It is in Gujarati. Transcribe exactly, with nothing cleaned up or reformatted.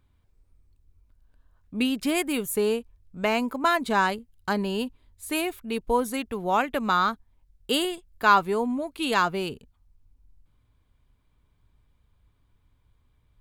બીજે દિવસે, બેંકમાં જાય, અને સેફ ડિપોઝિટ વોલ્ટમાં, એ કાવ્યો મૂકી આવે.